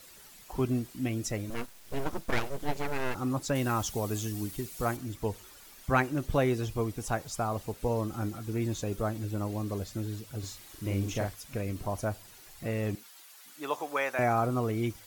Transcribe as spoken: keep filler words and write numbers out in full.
couldn't maintain that. You look at Brighton, I'm not saying our squad is as weak as Brighton's, but Brighton have played, I suppose, the type of style of football, and, and the reason I say Brighton is, I know one of the listeners has, has name-checked Graham Potter. Um, you look at where they are in the league,